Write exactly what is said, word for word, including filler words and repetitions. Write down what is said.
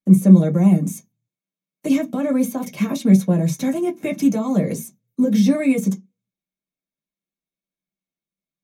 and similar brands. They have buttery soft cashmere sweaters starting at fifty dollars. Luxurious